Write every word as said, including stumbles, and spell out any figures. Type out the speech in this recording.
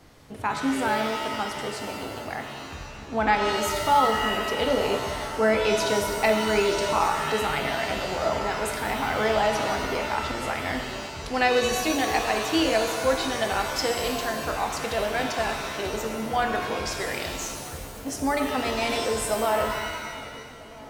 Fashion design with a concentration in evening wear. When I was twelve, we moved to Italy, where it's just every top designer in the world. And that was kind of how I realized I wanted to be a fashion designer. When I was a student at F I T, I was fortunate enough to intern for Oscar de la Renta. It was a wonderful experience. This morning coming in, it was a lot of